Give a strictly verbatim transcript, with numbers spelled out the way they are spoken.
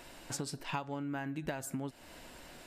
اساس توانمندی دستمزد